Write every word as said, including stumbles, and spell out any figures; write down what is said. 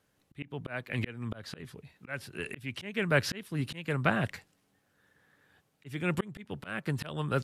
people back and getting them back safely. That's if you can't get them back safely, you can't get them back. If you're going to bring people back and tell them that